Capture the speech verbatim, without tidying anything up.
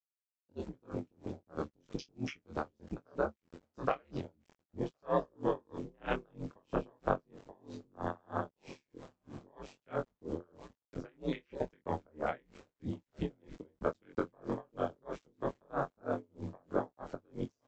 musi wydarzyć tak naprawdę. Co dalej? Nie wiem. Wiesz co, bo miałem najgorsze okazję poznać gościa, który zajmuje się etyką A I i w firmie, w której pracuję. To jest bardzo ważne. Gościu z doktoratem, background akademicki,